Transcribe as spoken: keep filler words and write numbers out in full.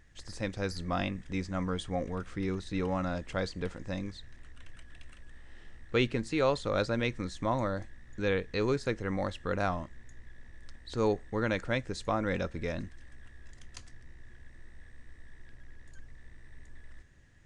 it's the same size as mine, these numbers won't work for you, so you'll want to try some different things. But you can see also, as I make them smaller, that it looks like they're more spread out. So we're going to crank the spawn rate up again.